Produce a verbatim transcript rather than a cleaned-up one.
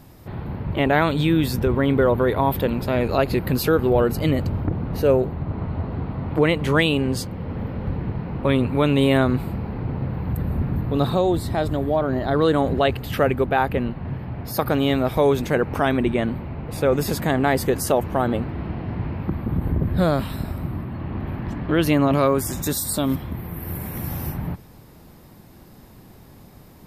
And I don't use the rain barrel very often because I like to conserve the water that's in it. So when it drains, I mean, when the um, when the hose has no water in it, I really don't like to try to go back and suck on the end of the hose and try to prime it again. So this is kind of nice because it's self-priming. Where's the inlet hose? It's just some